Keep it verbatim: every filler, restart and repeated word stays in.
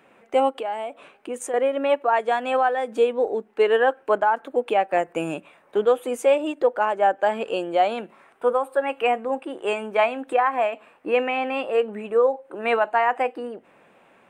वो क्या है कि शरीर में पाए जाने वाला जैव उत्प्रेरक पदार्थ को क्या कहते हैं? तो दोस्तों इसे ही तो कहा जाता है एंजाइम। तो दोस्तों मैं कह दूं कि एंजाइम क्या है, ये मैंने एक वीडियो में बताया था कि